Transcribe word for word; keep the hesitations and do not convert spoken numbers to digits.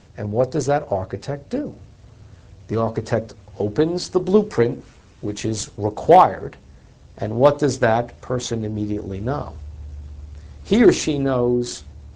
And what does that architect do? The architect opens the blueprint, which is required, and what does that person immediately know? He or she knows